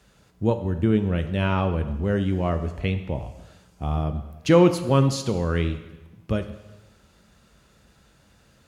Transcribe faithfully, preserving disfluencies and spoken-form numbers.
what we're doing right now and where you are with paintball. Um, Joe, it's one story, but